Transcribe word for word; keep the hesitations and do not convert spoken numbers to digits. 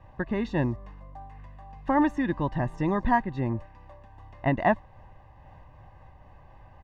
fabrication, pharmaceutical testing or packaging, and F